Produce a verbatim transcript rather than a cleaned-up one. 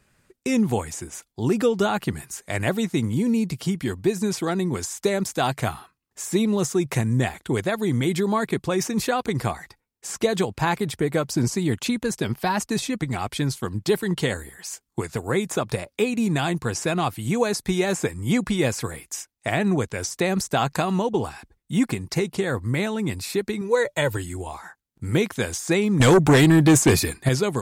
Invoices, legal documents, and everything you need to keep your business running with Stamps dot com. Seamlessly connect with every major marketplace and shopping cart. Schedule package pickups and see your cheapest and fastest shipping options from different carriers, with rates up to eighty-nine percent off U S P S and U P S rates. And with the Stamps dot com mobile app, you can take care of mailing and shipping wherever you are. Make the same no-brainer decision as over